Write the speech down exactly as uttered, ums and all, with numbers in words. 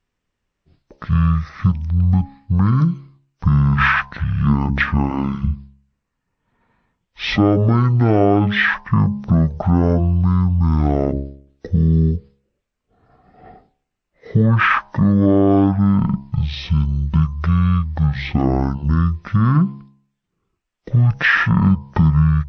کی خدمت میں پیش کیا جائے۔ سامعین، آج کے پروگرام میں میں آپ کو خوشگوار زندگی گزارنے کے کچھ طریقے